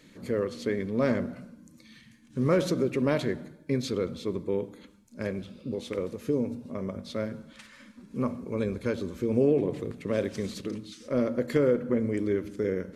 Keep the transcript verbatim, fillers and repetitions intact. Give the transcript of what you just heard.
kerosene lamp. And most of the dramatic incidents of the book, and also the film, I might say, not, well, in the case of the film, all of the dramatic incidents, uh, occurred when we lived there.